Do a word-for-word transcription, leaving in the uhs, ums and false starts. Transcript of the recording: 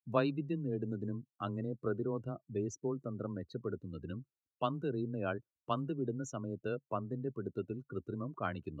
വൈവിധ്യം നേടുന്നതിനും അങ്ങനെ പ്രതിരോധ ബേസ്ബോൾ തന്ത്രം മെച്ചപ്പെടുത്തുന്നതിനും പന്തെറിയുന്നയാൾ പന്ത് വിടുന്ന സമയത്ത് പന്തിൻ്റെ പിടുത്തത്തിൽ കൃത്രിമം കാണിക്കുന്നു.